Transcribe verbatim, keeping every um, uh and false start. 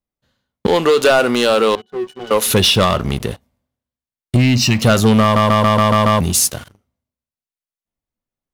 اون رو در میاره و رو فشار میده. هیچ یک از اونا نیستن.